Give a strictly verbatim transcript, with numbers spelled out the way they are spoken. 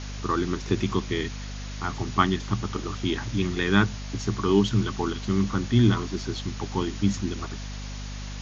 problema estético que acompaña esta patología, y en la edad que se produce en la población infantil a veces es un poco difícil de manejar.